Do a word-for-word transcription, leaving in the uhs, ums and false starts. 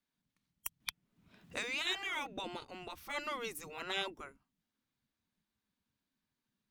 Awia no robɔ ma mbofra no ridzi hɔn agor.